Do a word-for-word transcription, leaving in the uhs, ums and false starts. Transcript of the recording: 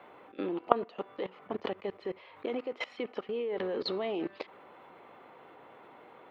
من قن تحطيه في قنطرة كت يعني كتحسي بتغيير زوين.